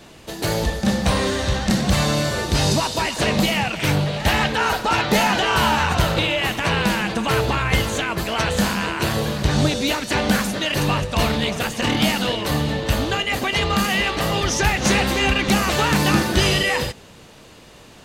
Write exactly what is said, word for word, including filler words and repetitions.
Два пальца вверх, это победа! И это два пальца в глаза. Мы бьемся насмерть во вторник за среду, но не понимаем уже четверга в этом мире.